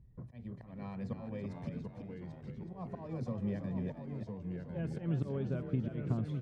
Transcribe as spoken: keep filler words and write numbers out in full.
Thank you for coming on. As always, please, always, please. If you want to follow you on social media, I'm going to do that. Yeah, same as always at P J Constantine.